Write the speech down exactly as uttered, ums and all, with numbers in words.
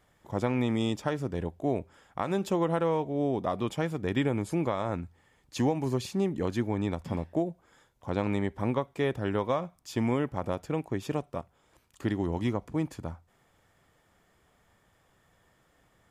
과장님이 차에서 내렸고 아는 척을 하려고 나도 차에서 내리려는 순간 지원부서 신입 여직원이 나타났고 과장님이 반갑게 달려가 짐을 받아 트렁크에 실었다. 그리고 여기가 포인트다.